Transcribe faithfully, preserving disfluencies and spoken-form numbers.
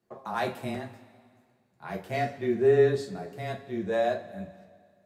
I can't. I can't do this and I can't do that. And